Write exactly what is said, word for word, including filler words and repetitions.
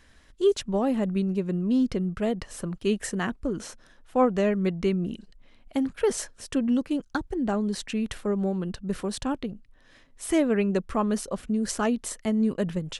Each boy had been given meat and bread, some cakes and apples for their midday meal, and Chris stood looking up and down the street for a moment before starting, savoring the promise of new sights and new adventures.